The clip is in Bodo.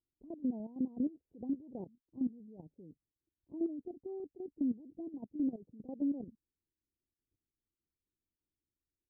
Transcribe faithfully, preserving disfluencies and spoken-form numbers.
थाबायनाया मानो एसेबां गोब्राब आं बुजियाखै। आं नोंसोरखौ ट्रेकिं बुट गानना फैनो खिन्थादोंमोन।